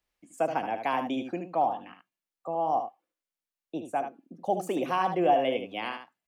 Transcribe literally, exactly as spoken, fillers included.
สถานการณ์ดีขึ้นก่อนอ่ะก็อีกสักคง สี่ห้า เดือนอะไรอย่างเงี้ย